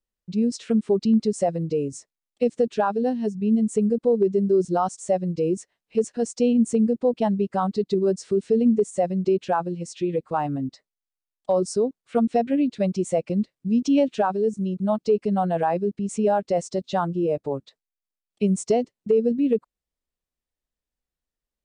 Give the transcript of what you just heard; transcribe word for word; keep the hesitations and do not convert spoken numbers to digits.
reduced from fourteen to seven days. If the traveler has been in Singapore within those last seven days, his her stay in Singapore can be counted towards fulfilling this seven-day travel history requirement. Also, from February twenty-second, V T L travelers need not take an on-arrival P C R test at Changi Airport. Instead, they will be required